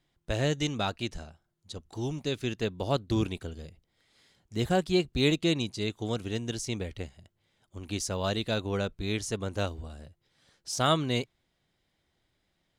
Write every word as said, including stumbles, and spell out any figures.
پہلے دن باقی تھا جب گھومتے پھرتے بہت دور نکل گئے۔ دیکھا کہ ایک پیڑ کے نیچے کنور وریندر سنگھ بیٹھے ہیں۔ ان کی سواری کا گھوڑا پیڑ سے بندھا ہوا ہے۔ سامنے